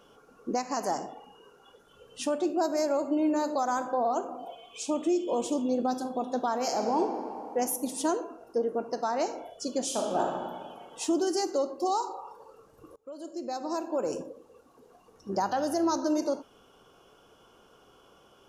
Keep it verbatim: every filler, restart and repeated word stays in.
দেখা যায়। সঠিকভাবে রোগ নির্ণয় করার পর সঠিক ওষুধ নির্বাচন করতে পারে এবং প্রেসক্রিপশন তৈরি করতে পারে চিকিৎসকরা। শুধু যে তথ্য প্রযুক্তি ব্যবহার করে ডাটাবেজের মাধ্যমে তথ্য